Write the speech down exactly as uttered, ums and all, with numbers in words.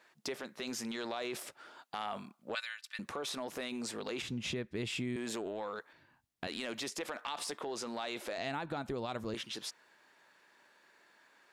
different things in your life, um, whether it's been personal things, relationship issues, or, uh, you know, just different obstacles in life. And I've gone through a lot of relationships.